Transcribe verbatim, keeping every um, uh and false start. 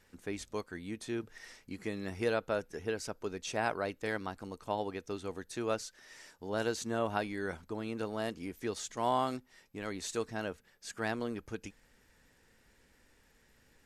Facebook or YouTube. You can hit up a, hit us up with a chat right there. Michael McCall will get those over to us. Let us know how you're going into Lent. Do you feel strong? You know, are you still kind of scrambling to put together?